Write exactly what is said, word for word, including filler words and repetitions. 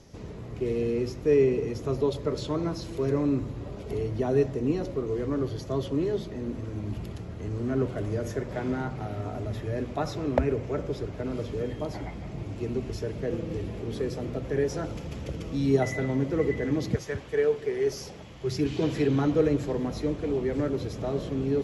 que este, estas dos personas fueron eh, ya detenidas por el gobierno de los Estados Unidos en, en, en una localidad cercana a, a la ciudad del Paso, en un aeropuerto cercano a la ciudad del Paso, entiendo que cerca del, del cruce de Santa Teresa, y hasta el momento lo que tenemos que hacer creo que es pues ir confirmando la información que el gobierno de los Estados Unidos